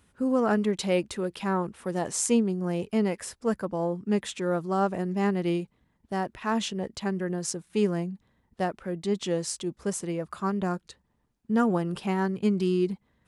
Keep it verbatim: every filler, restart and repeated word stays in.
Who will undertake to account for that seemingly inexplicable mixture of love and vanity, that passionate tenderness of feeling, that prodigious duplicity of conduct? No one can, indeed,